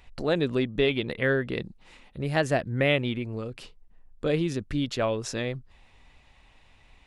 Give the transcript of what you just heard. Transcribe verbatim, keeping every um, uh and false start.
splendidly big and arrogant, and he has that man-eating look, but he's a peach all the same.